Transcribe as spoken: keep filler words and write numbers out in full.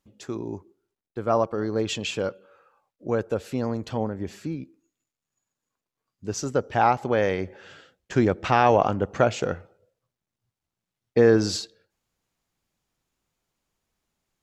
to develop a relationship with the feeling tone of your feet. This is the pathway to your power under pressure, is